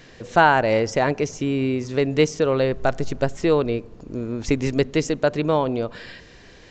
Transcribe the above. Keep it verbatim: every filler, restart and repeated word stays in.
Fare, se anche si svendessero le partecipazioni, si dismettesse il patrimonio,